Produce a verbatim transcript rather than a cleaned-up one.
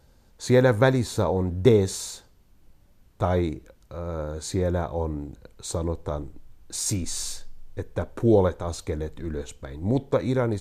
Siellä välissä on des tai äh, siellä on sanotaan sis, että puolet askelet ylöspäin. Mutta Iranissa